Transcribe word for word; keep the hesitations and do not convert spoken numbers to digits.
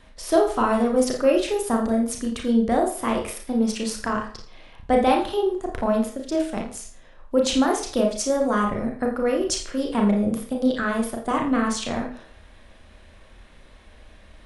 So far, there was a great resemblance between Bill Sikes and Mister Scott, but then came the points of difference, which must give to the latter a great preeminence in the eyes of that master